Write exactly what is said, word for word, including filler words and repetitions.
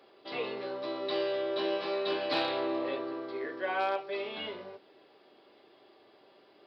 Tina, let the teardrop in.